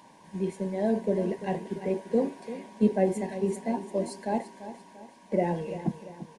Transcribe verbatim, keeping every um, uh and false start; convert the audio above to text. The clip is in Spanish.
diseñado por el arquitecto y paisajista Óscar Prager.